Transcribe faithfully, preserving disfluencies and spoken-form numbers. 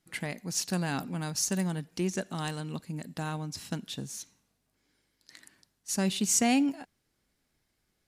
track was still out when I was sitting on a desert island looking at Darwin's finches. So she sang